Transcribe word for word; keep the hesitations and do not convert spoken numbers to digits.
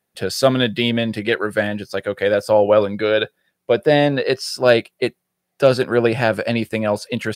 to summon a demon to get revenge. It's like, okay, that's all well and good. But then it's like, it doesn't really have anything else interesting